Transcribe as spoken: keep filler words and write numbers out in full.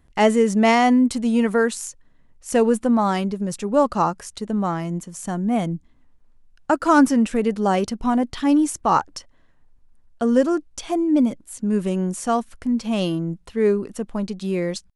As is man to the universe, so was the mind of Mister Wilcox to the minds of some men. A concentrated light upon a tiny spot, a little ten minutes moving self-contained through its appointed years,